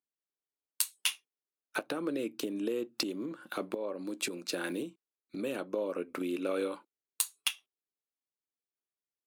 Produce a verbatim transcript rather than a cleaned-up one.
Atamo ni i kin lee tim aboro mucung ca-ni, me aboro dwi loyo.